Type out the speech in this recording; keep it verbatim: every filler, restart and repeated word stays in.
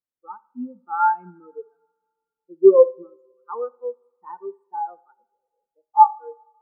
brought to you by Motorhome, the world's most powerful saddle-style vibrator that offers